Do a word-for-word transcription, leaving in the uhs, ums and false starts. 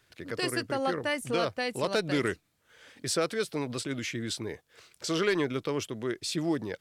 которые То есть это при первом... латать, да, латать, латать дыры. И, соответственно, до следующей весны. К сожалению, для того, чтобы сегодня